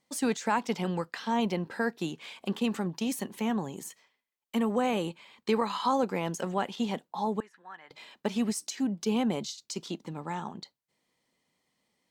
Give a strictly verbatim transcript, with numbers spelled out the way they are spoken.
who attracted him were kind and perky and came from decent families. In a way, they were holograms of what he had always wanted, but he was too damaged to keep them around.